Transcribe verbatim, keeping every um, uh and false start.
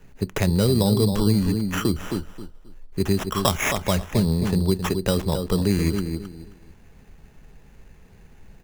It can no longer breathe truth. It is crushed by things in which it does not believe.